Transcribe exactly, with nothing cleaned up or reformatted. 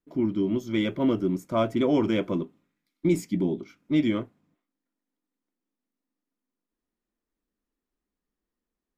kurduğumuz ve yapamadığımız tatili orada yapalım. Mis gibi olur. Ne diyor?